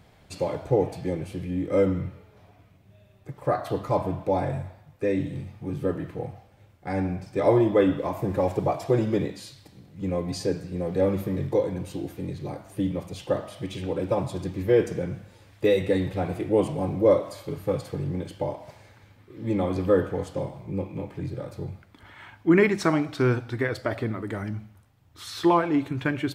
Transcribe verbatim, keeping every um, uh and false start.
started poor, to be honest with you. Um, the cracks were covered by Day was very poor, and the only way, I think after about twenty minutes, you know, we said, you know, the only thing they've got in them sort of thing is like feeding off the scraps, which is what they've done. So to be fair to them, their game plan, if it was one, worked for the first twenty minutes, but you know, it was a very poor start. Not not pleased with that at all. We needed something to, to get us back into the game. Slightly contentious